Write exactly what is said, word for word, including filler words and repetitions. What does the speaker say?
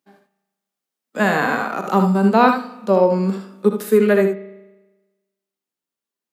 eh, att använda. De uppfyller